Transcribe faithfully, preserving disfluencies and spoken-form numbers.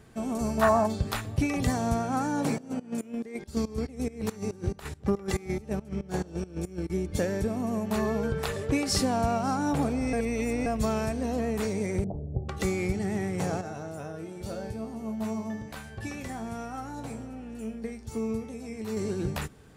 കിനാവിൻ്റെ കുടിൽ ഒരിടം നൽകി തരുമോ ഇശാമുല്ല മലരെ ഇണയായി വരുമോ കിനാവിൻ്റെ കുടിൽ